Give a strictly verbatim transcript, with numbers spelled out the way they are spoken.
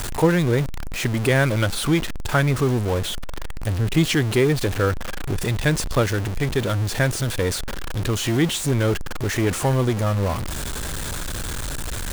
Accordingly, she began in a sweet, tiny little voice, and her teacher gazed at her with intense pleasure depicted on his handsome face until she reached the note where she had formerly gone wrong.